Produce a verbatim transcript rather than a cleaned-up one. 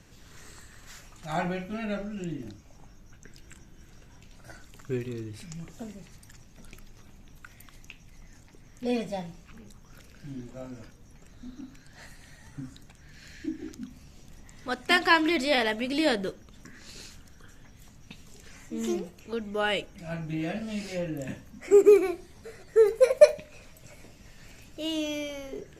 ఆడ పెట్టుకునేటప్పుడు వీడియో తీసి లేదు చాలు మొత్తం కంప్లీట్ చేయాలి, మిగిలియొద్దు. Good bye.